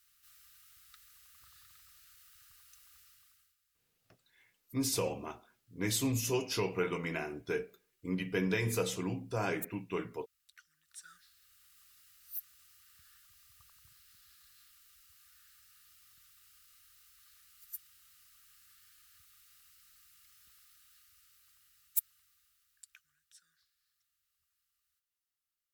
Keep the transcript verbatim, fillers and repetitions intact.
Insomma, nessun socio predominante, indipendenza assoluta e tutto il potere.